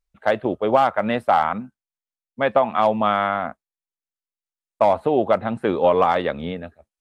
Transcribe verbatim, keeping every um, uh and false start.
ใครถูกไปว่ากันในศาลไม่ต้องเอามาต่อสู้กันทั้งสื่อออนไลน์อย่างนี้นะครับ